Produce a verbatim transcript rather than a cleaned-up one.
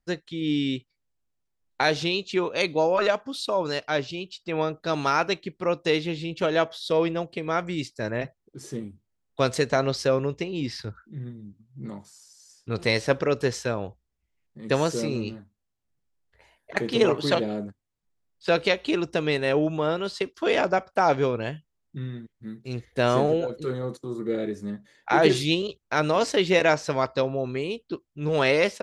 que a gente é igual olhar para o sol, né? A gente tem uma camada que protege a gente olhar para o sol e não queimar a vista, né? Sim. Quando você tá no céu, não tem isso. Hum, nossa. Não tem essa proteção. É então, insano, assim, né? É aquilo. Só, só que é aquilo também, né? O humano sempre foi adaptável, né? Uhum. Então, sempre adaptou em outros lugares, né? Porque... a, gente, a nossa geração até o momento não é essa